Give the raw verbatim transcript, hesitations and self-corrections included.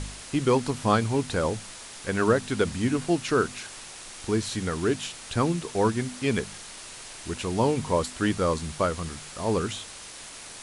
He built a fine hotel and erected a beautiful church, placing a rich, toned organ in it, which alone cost three thousand five hundred dollars.